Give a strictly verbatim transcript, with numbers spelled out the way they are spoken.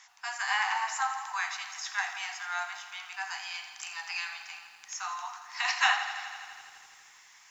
Because I, I have someone who actually described me as a rubbish bin because I eat anything, I take everything. So